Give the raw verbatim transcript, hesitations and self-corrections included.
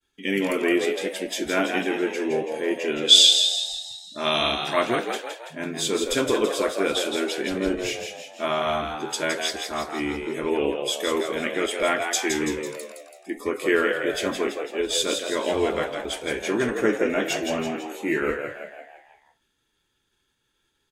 any one of these, it takes me to that individual page's uh, project. And so the template looks like this. So there's the image, uh, the text, the copy, we have a little scope, and it goes back to, if you click here, the template is set to go all the way back to this page. So we're going to create the next one here.